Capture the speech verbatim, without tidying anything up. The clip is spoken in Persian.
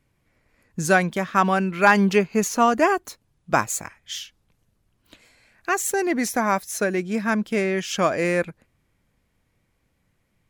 زانکه همان رنج حسادت بسش. از سن بیست و هفت سالگی هم که شاعر